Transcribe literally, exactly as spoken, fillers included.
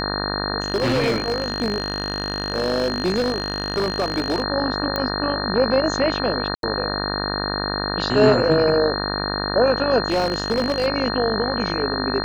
Bizim, e, bizim sınıftan bir grup oluşturmuştu ve beni seçmemişti oraya. İşte e, evet evet yani sınıfın en iyisi olduğumu düşünüyordum bir de.